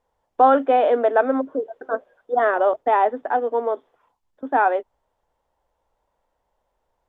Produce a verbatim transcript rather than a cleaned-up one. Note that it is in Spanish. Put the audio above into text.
porque en verdad me emocionó demasiado. O sea, eso es algo como, tú sabes.